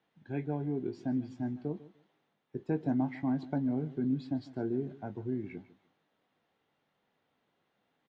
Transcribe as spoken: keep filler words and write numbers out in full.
Gregorio de San Vicento était un marchand espagnol venu s'installer à Bruges.